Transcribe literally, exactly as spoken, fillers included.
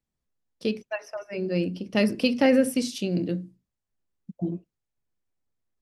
que que estás fazendo aí? O que que estás, o que que estás assistindo?